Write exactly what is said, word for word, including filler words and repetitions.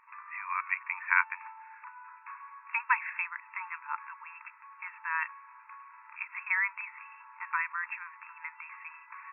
do uh, make things happen. I think my favorite thing about the week is that it's here in D C, and by virtue of being in D C,